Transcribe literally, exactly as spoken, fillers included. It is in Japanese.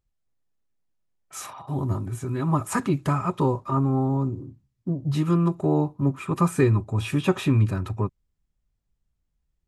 そうなんですよね。まあ、さっき言った、あと、あの、自分のこう、目標達成のこう、執着心みたいなところ